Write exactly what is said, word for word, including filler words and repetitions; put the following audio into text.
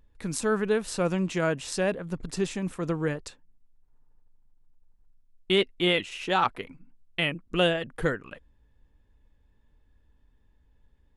conservative Southern judge said of the petition for the writ, "It is shocking and blood-curdling."